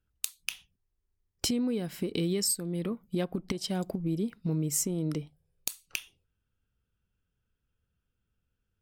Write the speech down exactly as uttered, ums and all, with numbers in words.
Ttiimu yaffe ey'essomero yakutte kyakubiri mu misinde.